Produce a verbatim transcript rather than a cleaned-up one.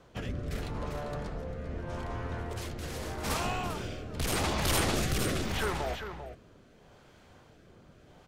Two more. Two more.